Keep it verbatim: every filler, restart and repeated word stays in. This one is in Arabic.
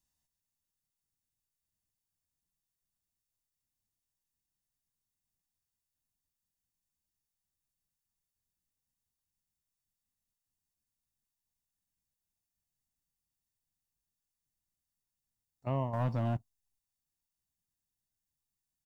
اه اه تمام.